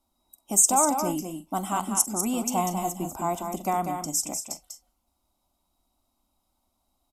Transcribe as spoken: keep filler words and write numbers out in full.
Historically, Manhattan's Koreatown has been part of the Garment District.